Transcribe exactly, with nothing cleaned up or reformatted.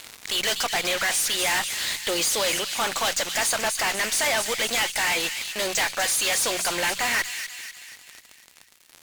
ตีเลิกเข้าไปในรัสเซียโดยสวยลดผ่อนข้อจำกัดสำหรับการนำใช้อาวุธระยะไกลเนื่องจากรัสเซียส่งกำลังทหาร